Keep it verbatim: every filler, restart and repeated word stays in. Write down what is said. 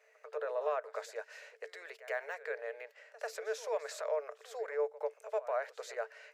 todella laadukas ja, ja tyylikkään näköinen, niin tässä myös Suomessa on suuri joukko vapaaehtoisia